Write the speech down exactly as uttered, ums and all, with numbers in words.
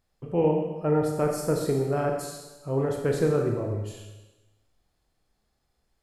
Al Japó han estat assimilats a una espècie de dimonis.